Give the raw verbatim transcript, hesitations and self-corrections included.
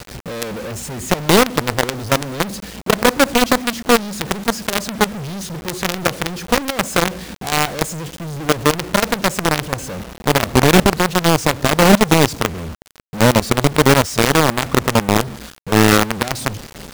é, esse, esse aumento no valor dos alimentos, e a própria frente já criticou isso. Eu queria que você falasse um pouco disso, do posicionamento da frente com relação a essas atitudes do governo para tentar segurar a inflação. Bom, primeiro é importante ressaltar de onde vem esse problema. Né? Nós temos um problema sério na macroeconomia, é, um gasto